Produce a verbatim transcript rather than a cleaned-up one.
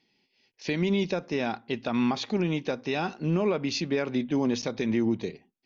Feminitatea eta maskulinitatea nola bizi behar ditugun esaten digute.